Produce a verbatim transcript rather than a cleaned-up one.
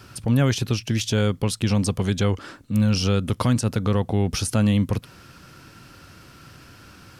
Wspomniałeś się, to rzeczywiście polski rząd zapowiedział, że do końca tego roku przestanie import